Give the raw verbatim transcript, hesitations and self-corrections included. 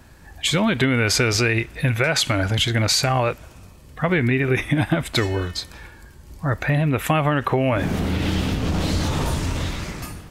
She's only doing this as a investment. I think she's going to sell it probably immediately afterwards. Or pay him the five hundred coin.